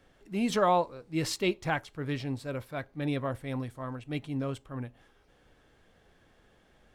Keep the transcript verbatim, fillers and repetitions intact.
These are all the estate tax provisions that affect many of our family farmers, making those permanent.